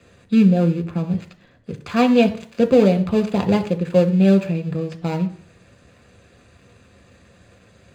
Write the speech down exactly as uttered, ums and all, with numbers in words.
You know you promised. There's time yet to slip away and post that letter before the mail train goes by.